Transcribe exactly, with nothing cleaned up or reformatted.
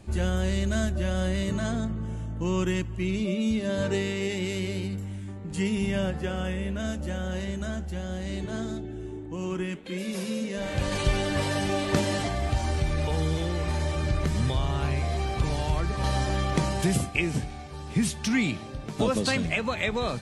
যায় না যায় না ওরে পিয়া রে, জিয়া যায় না যায় না যায় না ওরে পিয়া Oh my God, this is history. First time ever ever